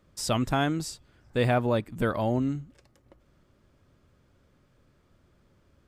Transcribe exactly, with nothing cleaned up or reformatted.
sometimes they have like their own